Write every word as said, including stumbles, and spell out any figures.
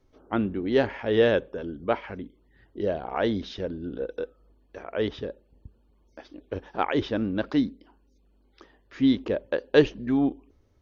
عنده يا حياة البحر يا عيش عيش عيش النقي، فيك أشدو